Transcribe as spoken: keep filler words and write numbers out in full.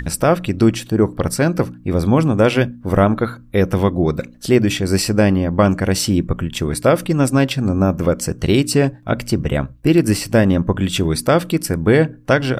ставки до четырёх процентов и, возможно, даже в рамках этого года. Следующее заседание Банка России по ключевой ставке назначено на двадцать третье октября. Перед заседанием по ключевой ставке ЦБ также